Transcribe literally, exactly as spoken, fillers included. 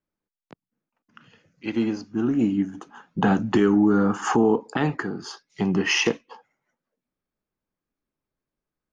It is believed that there were four anchors in the ship.